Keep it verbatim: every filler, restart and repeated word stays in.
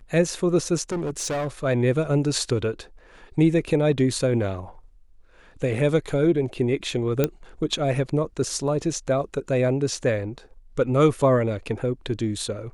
As for the system itself, I never understood it, neither can I do so now. They have a code in connection with it, which I have not the slightest doubt that they understand, but no foreigner can hope to do so.